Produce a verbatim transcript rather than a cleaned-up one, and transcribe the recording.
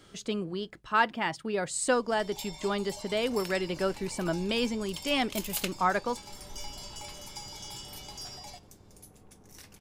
Interesting Week podcast. We are so glad that you've joined us today. We're ready to go through some amazingly damn interesting articles.